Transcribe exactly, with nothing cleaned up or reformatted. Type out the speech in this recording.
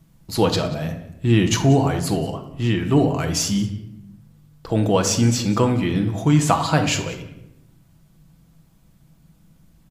作者们日出而作，日落而息，通过辛勤耕耘挥洒汗水，